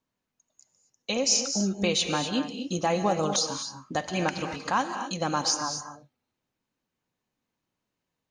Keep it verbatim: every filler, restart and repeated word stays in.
És un peix marí i d'aigua dolça, de clima tropical i demersal.